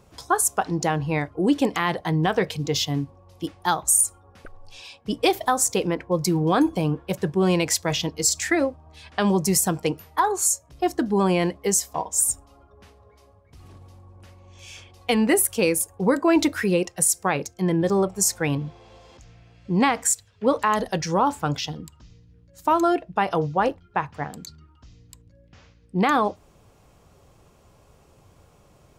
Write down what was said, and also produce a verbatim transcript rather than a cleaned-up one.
plus button down here, we can add another condition, the else. The if-else statement will do one thing if the Boolean expression is true, and will do something else if the Boolean is false. In this case, we're going to create a sprite in the middle of the screen. Next, we'll add a draw function, followed by a white background. Now,